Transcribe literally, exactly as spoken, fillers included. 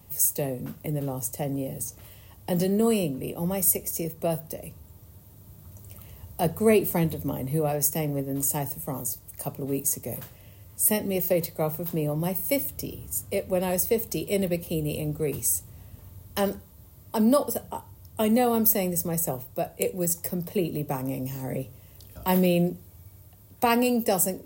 for stone in the last ten years. And annoyingly, on my sixtieth birthday, a great friend of mine who I was staying with in the south of France a couple of weeks ago sent me a photograph of me on my fifties, it, when I was fifty, in a bikini in Greece. And I'm not, I know I'm saying this myself, but it was completely banging, Harry. Yeah. I mean, banging doesn't